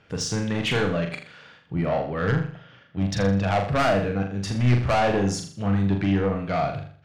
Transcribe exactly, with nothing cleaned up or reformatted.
the sin nature like we all were, we tend to have pride. And, and to me, pride is wanting to be your own God.